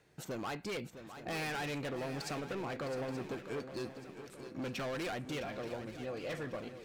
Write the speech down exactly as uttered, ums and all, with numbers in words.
them. I did, and I didn't get along with some of them. I got along with the, with the majority. I did. I got along with nearly everybody.